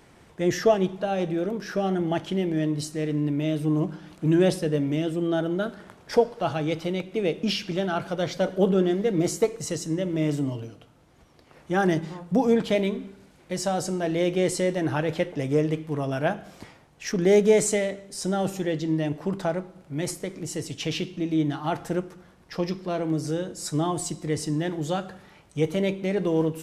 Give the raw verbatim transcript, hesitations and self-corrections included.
Ben şu an iddia ediyorum, şu anın makine mühendislerinin mezunu, üniversiteden mezunlarından çok daha yetenekli ve iş bilen arkadaşlar o dönemde meslek lisesinden mezun oluyordu. Yani bu ülkenin esasında L G S'den hareketle geldik buralara. Şu L G S sınav sürecinden kurtarıp meslek lisesi çeşitliliğini artırıp çocuklarımızı sınav stresinden uzak, yetenekleri doğrultusunda